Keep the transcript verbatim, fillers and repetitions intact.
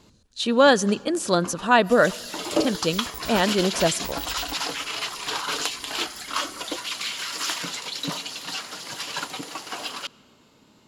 She was, in the insolence of high birth, tempting and inaccessible.